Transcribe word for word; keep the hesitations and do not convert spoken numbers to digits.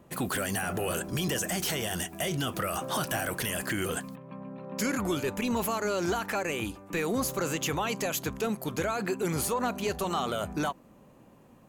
Ukrajnából, mindez egy helyen, egy napra, határok nélkül. Târgul de primăvară la Carei. Pe unsprezece mai te așteptăm cu drag în zona pietonală, la